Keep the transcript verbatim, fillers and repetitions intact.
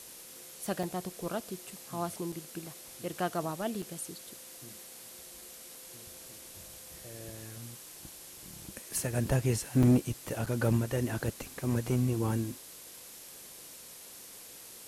sagantaa tokko irratti jechuudha hawaasni bilbila ergaa gabaabaa liigasii jechuudha. Sagantaa keessaan itti akka gammadan akka itti gammadinni waan